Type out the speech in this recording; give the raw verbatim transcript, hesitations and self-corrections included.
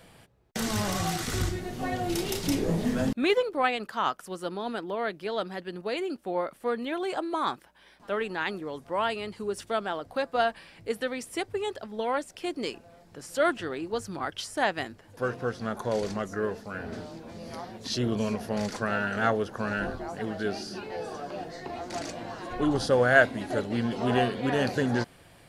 Meeting Brian Cox was a moment Laura Gillum had been waiting for for nearly a month. thirty-nine-year-old Brian, who is from Aliquippa, is the recipient of Laura's kidney. The surgery was March seventh. First person I called was my girlfriend. She was on the phone crying. I was crying. It was just, we were so happy because we we didn't we didn't think this.